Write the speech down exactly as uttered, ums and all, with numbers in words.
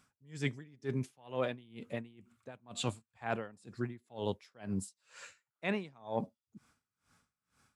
music really didn't follow any any that much of patterns. It really followed trends. Anyhow,